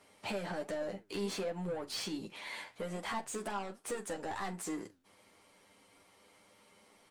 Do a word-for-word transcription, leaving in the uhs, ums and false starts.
配合的一些默契，就是他知道这整个案子